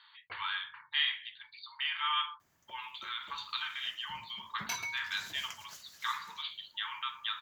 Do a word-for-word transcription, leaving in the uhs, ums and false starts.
hey, die finden die Sumerer und äh, fast alle Religionen so aktuell dasselbe erzählen, obwohl es zu ganz unterschiedlichen Jahrhunderten,